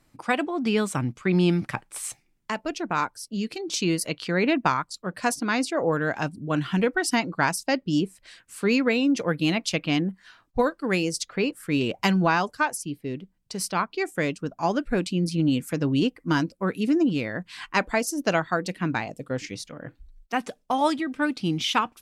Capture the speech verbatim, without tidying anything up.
Incredible deals on premium cuts. At ButcherBox, you can choose a curated box or customize your order of one hundred percent grass-fed beef, free-range organic chicken, pork raised crate-free, and wild-caught seafood to stock your fridge with all the proteins you need for the week, month, or even the year at prices that are hard to come by at the grocery store. That's all your protein shopped